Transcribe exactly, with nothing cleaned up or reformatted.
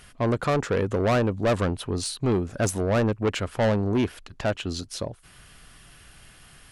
On the contrary, the line of leverance was smooth, as the line at which a falling leaf detaches itself.